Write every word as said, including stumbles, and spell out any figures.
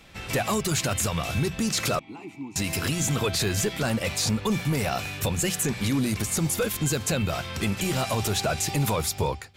Der Autostadt-Sommer mit Beach Club, Live-Musik, Riesenrutsche, Zipline-Action und mehr. Vom sechzehnten Juli bis zum zwölften September in Ihrer Autostadt in Wolfsburg.